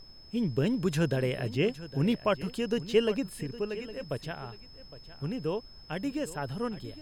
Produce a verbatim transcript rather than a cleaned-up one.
ᱤᱧ ᱵᱟᱹᱧ ᱵᱩᱡᱷᱟᱹᱣ ᱫᱟᱲᱮᱭᱟᱜᱼᱟ ᱡᱮ ᱩᱱᱤ ᱯᱟᱴᱷᱚᱠᱤᱭᱟᱹ ᱫᱚ ᱪᱮᱫ ᱞᱟᱹᱜᱤᱫ ᱥᱤᱨᱯᱟᱹ ᱞᱟᱹᱜᱤᱫ ᱮ ᱵᱟᱪᱷᱟᱜᱼᱟ ᱾ ᱩᱱᱤ ᱫᱚ ᱟᱹᱰᱤᱜᱮ ᱥᱟᱫᱷᱟᱨᱚᱱ ᱜᱮᱭᱟ ᱾